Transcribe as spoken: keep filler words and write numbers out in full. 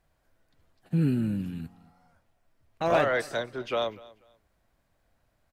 Hmm. Alright. Alright, time to jump.